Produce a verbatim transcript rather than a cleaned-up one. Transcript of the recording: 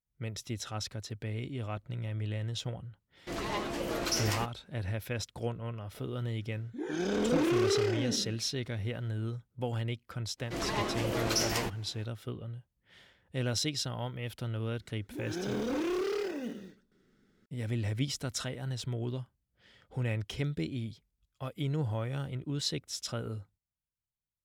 mens de trasker tilbage i retning af Milanes horn. Det er rart at have fast grund under fødderne igen. Tro føler sig mere selvsikker hernede, hvor han ikke konstant skal tænke over, hvor han sætter fødderne. Eller se sig om efter noget at gribe fast i. Jeg vil have vist dig træernes moder. Hun er en kæmpe eg, og endnu højere end udsigtstræet.